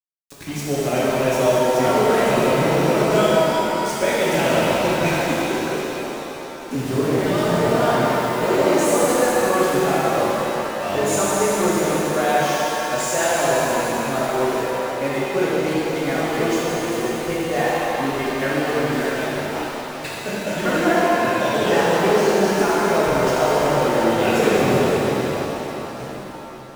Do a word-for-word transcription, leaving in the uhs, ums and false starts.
Peaceful time for myself to no, spanking time. Enjoy it. It's something where you're going to crash a satellite and not orbit, and they put a big thing out there, so they pick that, and you get everything there. Remember that? Yeah, it was talking about